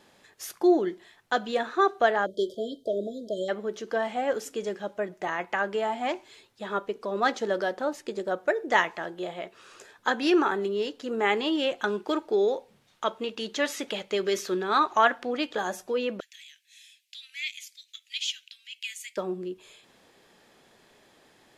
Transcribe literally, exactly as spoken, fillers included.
School. अब यहाँ पर आप देख रहे हैं कॉमा गायब हो चुका है, उसकी जगह पर दैट आ गया है। यहाँ पे कॉमा जो लगा था उसकी जगह पर दैट आ गया है। अब ये मानिए कि मैंने ये अंकुर को अपनी टीचर से कहते हुए सुना और पूरी क्लास को ये बताया, तो मैं इसको अपने शब्दों में कैसे कहूंगी?